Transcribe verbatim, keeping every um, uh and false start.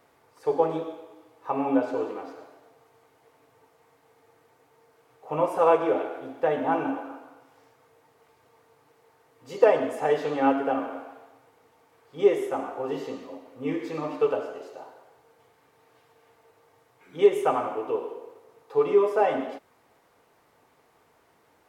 そこに波紋が生じました。この騒ぎは一体何なのか。事態に最初に当てたのがイエス様ご自身の身内の人たちでした。イエス様のことを取り押さえに来た